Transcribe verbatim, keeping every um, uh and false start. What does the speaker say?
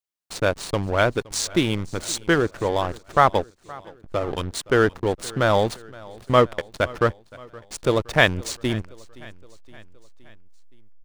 said somewhere that steam has spiritualized travel, though unspiritual smells, smoke, et cetera still attend steam.